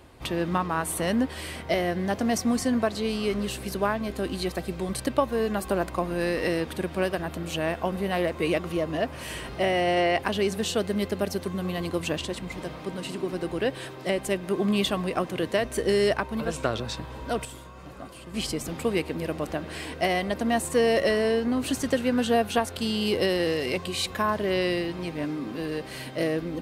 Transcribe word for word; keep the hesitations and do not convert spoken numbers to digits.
czy mama, syn. Natomiast mój syn bardziej niż wizualnie to idzie w taki bunt typowy nastolatkowy, który polega na tym, że on wie najlepiej, jak wiemy, a że jest wyższy ode mnie, to bardzo trudno mi na niego wrzeszczeć, muszę tak podnosić głowę do góry, co jakby umniejsza mój autorytet. A ponieważ... Ale zdarza się. No, oczywiście jestem człowiekiem, nie robotem. Natomiast no, wszyscy też wiemy, że wrzaski, jakieś kary, nie wiem,